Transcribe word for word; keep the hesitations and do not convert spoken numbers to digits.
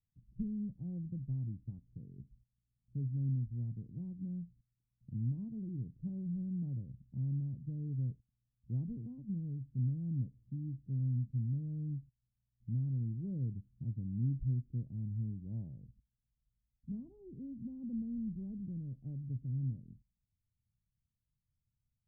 king of the body fractures. His name is Robert Wagner, and Natalie will tell her mother on that day that Robert Wagner is the man that she's going to marry. Natalie Wood has a new poster on her wall. Natalie is now the main breadwinner of the family.